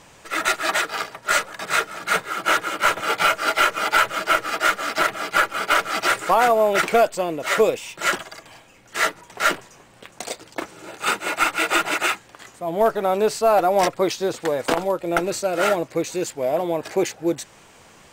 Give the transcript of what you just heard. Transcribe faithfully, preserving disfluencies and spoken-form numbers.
File only cuts on the push. If I'm working on this side, I want to push this way. If I'm working on this side, I want to push this way. I don't want to push wood